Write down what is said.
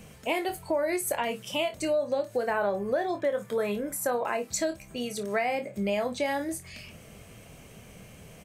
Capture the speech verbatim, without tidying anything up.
And of course, I can't do a look without a little bit of bling, so I took these red nail gems